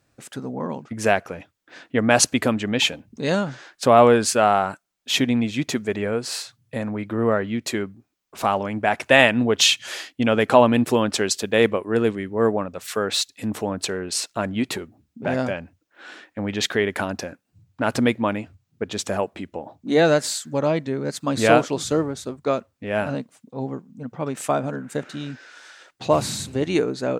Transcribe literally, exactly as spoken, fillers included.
to the world. Exactly. Your mess becomes your mission. Yeah. So I was uh, shooting these YouTube videos, and we grew our YouTube following back then, which, you know, they call them influencers today, but really we were one of the first influencers on YouTube back yeah. then. And we just created content, not to make money, but just to help people. Yeah, that's what I do. That's my yeah. social service. I've got, yeah. I think over, you know, probably five hundred fifty plus videos out